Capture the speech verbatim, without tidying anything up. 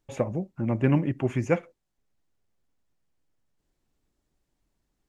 cerveau, un adénome hypophysaire.